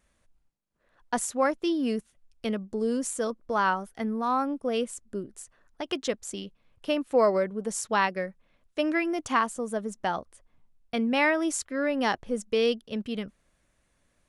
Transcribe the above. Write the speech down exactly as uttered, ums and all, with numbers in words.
A swarthy youth in a blue silk blouse and long lace boots, like a gypsy, came forward with a swagger, fingering the tassels of his belt, and merrily screwing up his big, impudent